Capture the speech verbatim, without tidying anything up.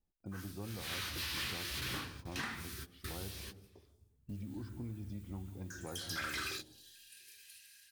Eine Besonderheit ist die Stadt Frankreich-Schweiz, die die ursprüngliche Siedlung entzweit hat.